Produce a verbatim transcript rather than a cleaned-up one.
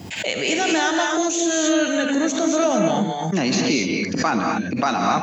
Ε, είδαμε άμαχους νεκρούς στον δρόμο. Ναι, ισχύει. Χτυπάνε. Χτυπάνε.